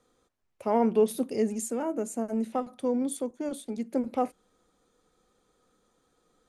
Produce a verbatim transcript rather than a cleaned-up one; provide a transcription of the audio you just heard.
Tamam, dostluk ezgisi var da sen nifak tohumunu sokuyorsun. Gittin pat